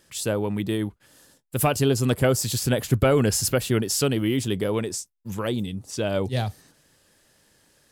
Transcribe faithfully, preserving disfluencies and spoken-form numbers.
So when we do, the fact he lives on the coast is just an extra bonus, especially when it's sunny. We usually go when it's raining. So yeah.